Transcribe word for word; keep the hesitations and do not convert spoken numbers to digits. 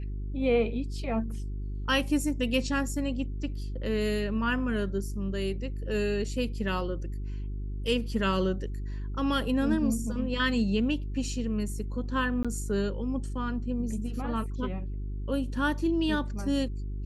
Ye, iç, yat. Ay kesinlikle geçen sene gittik, e, Marmara Adası'ndaydık. E, şey kiraladık, ev kiraladık, ama Hı inanır hı mısın, hı. yani yemek pişirmesi, kotarması, o mutfağın temizliği falan, Bitmez ta- ki. Ay tatil mi Bitmez. yaptık,